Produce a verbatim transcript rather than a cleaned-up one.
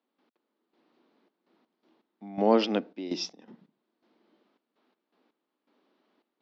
можно песня